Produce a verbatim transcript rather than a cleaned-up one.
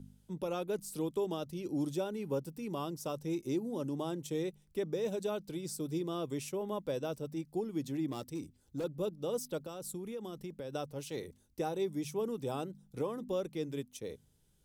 પરંપરાગત સ્રોતોમાંથી ઊર્જાની વધતી માંગ સાથે એવું અનુમાન છે કે બે હજાર ત્રીસ સુધીમાં વિશ્વમાં પેદા થતી કુલ વીજળીમાંથી લગભગ દસ ટકા સૂર્યમાંથી પેદા થશે ત્યારે વિશ્વનું ધ્યાન રણ પર કેન્દ્રિત છે.